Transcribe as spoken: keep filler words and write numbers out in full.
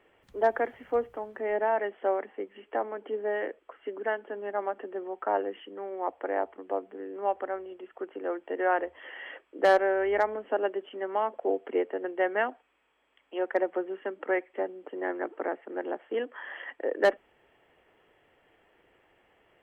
Dacă ar fi fost o încăierare sau ar fi existat motive, cu siguranță nu eram atât de vocale și nu apărea, probabil, nu apăreau nici discuțiile ulterioare. Dar eram în sala de cinema cu o prietenă de-a mea, eu care văzusem proiecția, nu țineam neapărat să merg la film, dar